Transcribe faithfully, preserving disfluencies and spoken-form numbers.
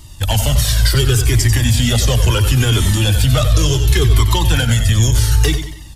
Enfin, Cholet Basket s'est qualifié hier soir pour la finale de la FIBA Eurocup. Quant à la météo, et